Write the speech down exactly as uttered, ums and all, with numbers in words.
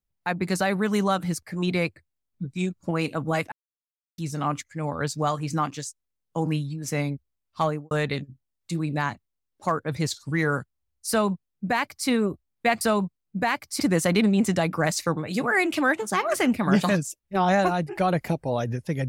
I, because I really love his comedic viewpoint of life. He's an entrepreneur as well. He's not just only using Hollywood and doing that part of his career. So back to back so back to this. I didn't mean to digress from you were in commercials. I was in commercials. Yes. No, I, I got a couple. I did think I